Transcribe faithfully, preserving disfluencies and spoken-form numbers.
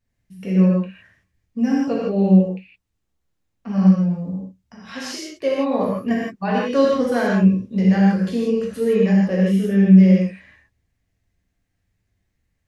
けど、なんかこうあの、走っても、なんか割と登山でなんか筋肉痛になったりするんで